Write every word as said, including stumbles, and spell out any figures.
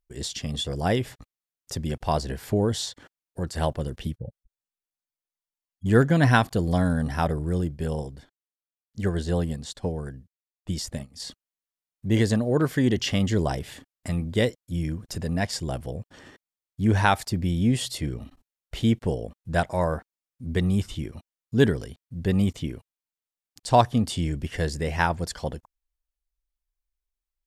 is change their life, to be a positive force, or to help other people. You're going to have to learn how to really build your resilience toward these things. Because in order for you to change your life and get you to the next level, you have to be used to people that are beneath you, literally beneath you, talking to you because they have what's called a